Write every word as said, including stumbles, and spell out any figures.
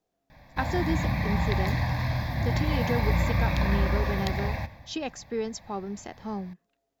After this incident, the teenager would seek out her neighbor whenever she experienced problems at home.